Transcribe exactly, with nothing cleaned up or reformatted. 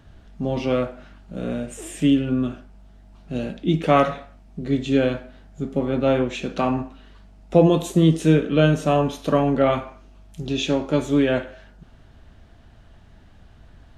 może film Ikar, gdzie wypowiadają się tam pomocnicy Lance'a Armstronga, gdzie się okazuje,